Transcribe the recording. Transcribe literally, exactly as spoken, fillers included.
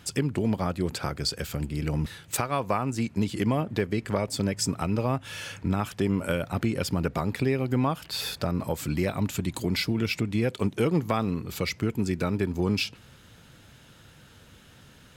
Im Domradio Tagesevangelium. Pfarrer waren Sie nicht immer, der Weg war zunächst ein anderer. Nach dem äh, Abi erstmal eine Banklehre gemacht, dann auf Lehramt für die Grundschule studiert und irgendwann verspürten Sie dann den Wunsch,